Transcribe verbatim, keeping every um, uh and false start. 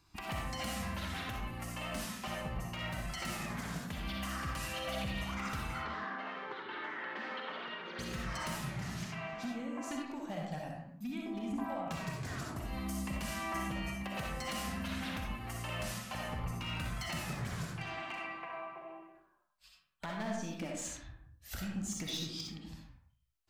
Hier sind die Buchhändler. Wir lesen vor. Anna Segers, Friedensgeschichten.